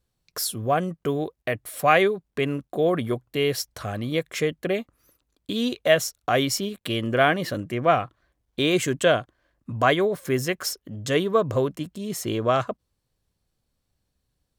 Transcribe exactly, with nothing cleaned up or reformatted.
Six one two at five pin code युक्ते स्थानीयक्षेत्रे ई.एस्.ऐ.सी.केन्द्राणि सन्ति वा येषु च बायोफिसिक्स् जैवभौतिकी सेवाः प्रदीयन्ते?